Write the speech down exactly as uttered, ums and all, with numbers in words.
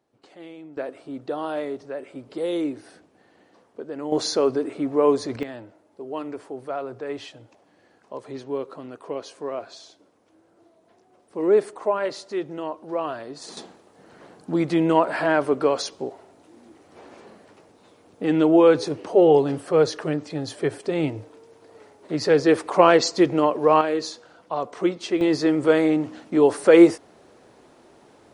He came, that he died, that he gave, but then also that he rose again. The wonderful validation of his work on the cross for us. For if Christ did not rise, we do not have a gospel. In the words of Paul in First Corinthians fifteen, he says, if Christ did not rise, our preaching is in vain, your faith